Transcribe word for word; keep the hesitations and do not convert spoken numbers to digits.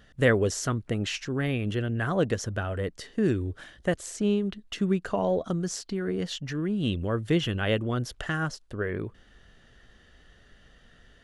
There was something strange and analogous about it, too, that seemed to recall a mysterious dream or vision I had once passed through.